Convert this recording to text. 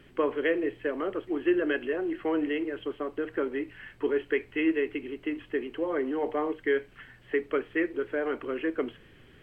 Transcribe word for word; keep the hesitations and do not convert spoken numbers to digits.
C'est pas vrai nécessairement, parce qu'aux îles de la Madeleine, ils font une ligne à soixante-neuf K V pour respecter l'intégrité du territoire. Et nous, on pense que c'est possible de faire un projet comme ça